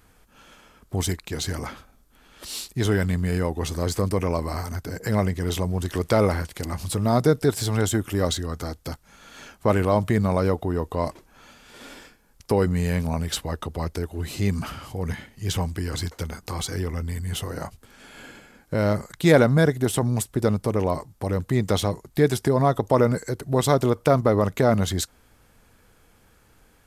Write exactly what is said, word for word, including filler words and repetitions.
musiikkia siellä isojen nimien joukossa, tai sitä on todella vähän, että englanninkielisellä musiikilla tällä hetkellä. Mutta nämä on tietysti sellaisia sykliasioita, että välillä on pinnalla joku, joka toimii englanniksi, vaikkapa, että joku him on isompi ja sitten taas ei ole niin isoja. Kielen merkitys on minusta pitänyt todella paljon pintansa. Tietysti on aika paljon, että voisi ajatella, että tämän päivän käännös siis